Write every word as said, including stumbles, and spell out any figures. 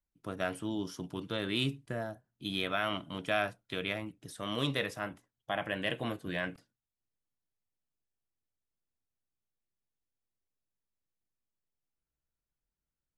pues dan su, su punto de vista y llevan muchas teorías en- que son muy interesantes para aprender como estudiante.